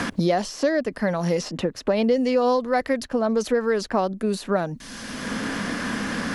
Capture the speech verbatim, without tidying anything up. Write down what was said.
Yes, sir, the colonel hastened to explain. In the old records, Columbus River is called Goose Run.